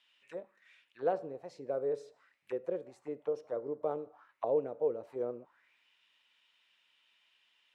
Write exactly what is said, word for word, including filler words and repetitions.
las necesidades de tres distritos que agrupan a una población